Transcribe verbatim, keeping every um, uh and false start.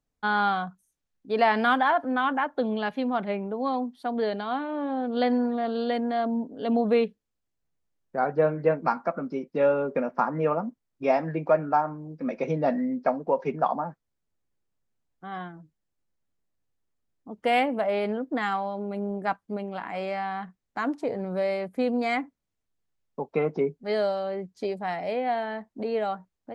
À, vậy là nó đã nó đã từng là phim hoạt hình đúng không? Xong rồi nó lên lên um, lên movie. Dạ, dân dân đẳng cấp đồng chí giờ cái nó phán nhiều lắm, game liên quan làm cái mấy cái hình ảnh trong của phim đó mà. À, ok, vậy lúc nào mình gặp mình lại à, tám chuyện về phim nha. Ok chị. Bây giờ chị phải à, đi rồi.